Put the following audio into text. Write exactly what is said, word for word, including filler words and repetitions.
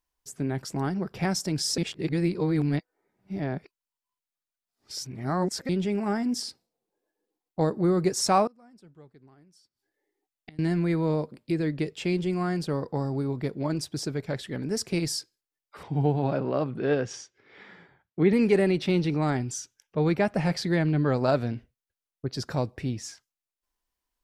It's the next line. We're casting six the oyume. Yeah. Narrow changing lines. Or we will get solid lines or broken lines. And then we will either get changing lines or, or we will get one specific hexagram. In this case, oh, I love this. We didn't get any changing lines, but we got the hexagram number eleven, which is called peace.